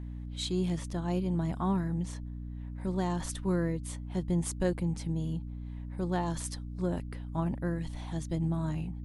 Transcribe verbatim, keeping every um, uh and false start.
She has died in my arms. Her last words have been spoken to me. Her last look on earth has been mine.